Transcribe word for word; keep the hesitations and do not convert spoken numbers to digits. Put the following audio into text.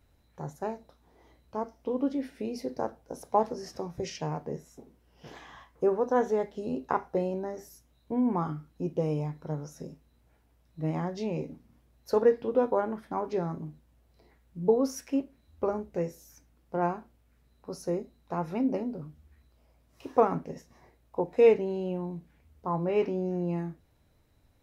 tá certo? Tá tudo difícil, tá, as portas estão fechadas. Eu vou trazer aqui apenas uma ideia para você ganhar dinheiro, sobretudo agora no final de ano. Busque plantas para você tá vendendo. Que plantas? Coqueirinho, palmeirinha,